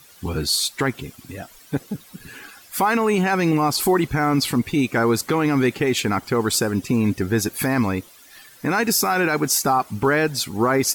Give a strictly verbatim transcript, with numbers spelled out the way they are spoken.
was striking. Yeah. Finally, having lost forty pounds from peak, I was going on vacation October seventeenth to visit family, and I decided I would stop breads, rice,